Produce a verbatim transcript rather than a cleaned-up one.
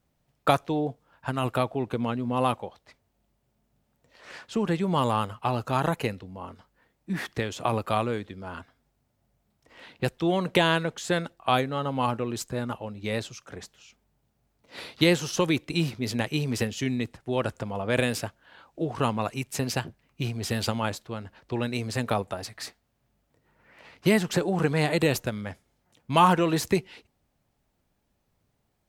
katuu, hän alkaa kulkemaan Jumalaa kohti. Suhde Jumalaan alkaa rakentumaan, yhteys alkaa löytymään. Ja tuon käännöksen ainoana mahdollistajana on Jeesus Kristus. Jeesus sovitti ihmisenä ihmisen synnit vuodattamalla verensä, uhraamalla itsensä ihmiseen samaistuen, tullen ihmisen kaltaiseksi. Jeesuksen uhri meidän edestämme mahdollisti